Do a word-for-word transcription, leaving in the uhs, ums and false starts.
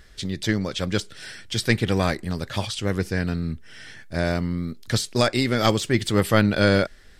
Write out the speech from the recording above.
you too much. I'm just just thinking of, like, you know, the cost of everything, and um because like even I was speaking to a friend uh